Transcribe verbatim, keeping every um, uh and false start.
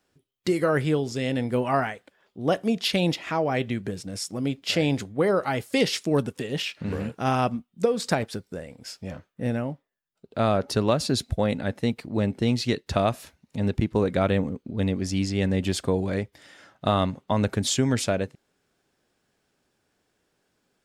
dig our heels in and go, all right, let me change how I do business. Let me change right. where I fish for the fish. Right. Um, those types of things. Yeah. You know, uh, to Les's point, I think when things get tough and the people that got in when it was easy and they just go away, um, on the consumer side, I think